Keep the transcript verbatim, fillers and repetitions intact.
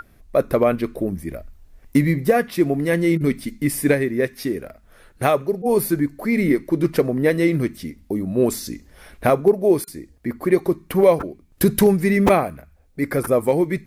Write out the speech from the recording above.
batabanje kumvira. Ibi byaciye mu myanya y'intoki Isiraheli ya kera ntabwo rwose bikwiriye kuduca mu myanya y'intoki uyu munsi. Ntabwo rwose bikwiriye ko tubaho tutumvira Imana bikazavaho